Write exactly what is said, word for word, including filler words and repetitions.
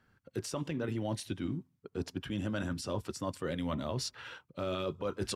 It's something that he wants to do. It's between him and himself. It's not for anyone else. Uh, but it's